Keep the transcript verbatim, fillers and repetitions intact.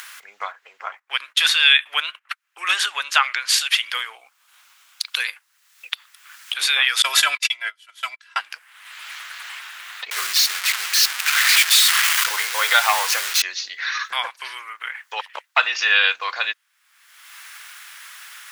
明白明白。文就是文，无论是文章跟视频都有，对，就是有时候是用听的，有时候是用看的。挺有意思的，挺有意思的。我应我应该好好向你学习。哦，不不不不，多看一些，多看一些。